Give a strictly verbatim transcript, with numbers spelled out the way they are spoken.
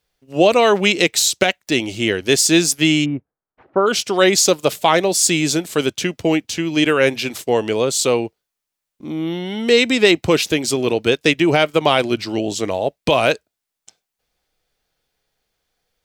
what are we expecting here? This is the first race of the final season for the two point two liter engine formula, so maybe they push things a little bit. They do have the mileage rules and all, but